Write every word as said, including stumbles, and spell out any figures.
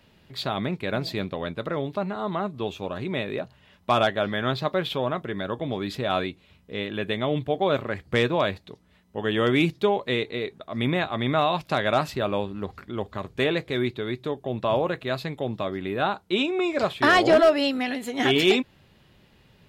examen, que eran ciento veinte preguntas nada más, dos horas y media, para que al menos esa persona, primero, como dice Adi, eh, le tenga un poco de respeto a esto. Porque yo he visto, eh, eh, a mí me a mí me ha dado hasta gracia los, los, los carteles que he visto. He visto contadores que hacen contabilidad, inmigración. Ah, yo lo vi, me lo enseñaste. Y